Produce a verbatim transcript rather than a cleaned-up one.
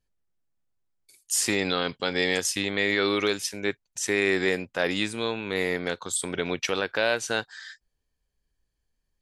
Sí, no, en pandemia sí me dio duro el sende- sedentarismo, me, me acostumbré mucho a la casa.